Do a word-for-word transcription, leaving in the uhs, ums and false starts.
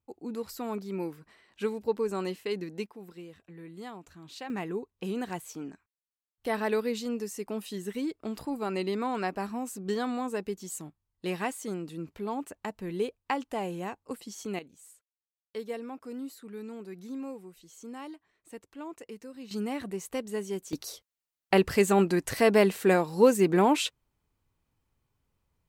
ou d'ourson en guimauve. Je vous propose en effet de découvrir le lien entre un chamallow et une racine. Car à l'origine de ces confiseries, on trouve un élément en apparence bien moins appétissant, les racines d'une plante appelée Altaea officinalis. Également connue sous le nom de guimauve officinale, cette plante est originaire des steppes asiatiques. Elle présente de très belles fleurs roses et blanches